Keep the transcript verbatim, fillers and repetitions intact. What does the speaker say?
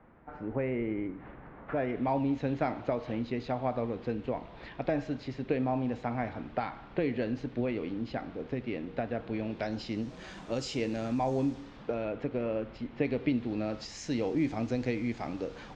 只会在猫咪身上造成一些消化道的症状啊，但是其实对猫咪的伤害很大，对人是不会有影响的，这点大家不用担心。而且呢，猫瘟呃这个这个病毒呢是有预防针可以预防的。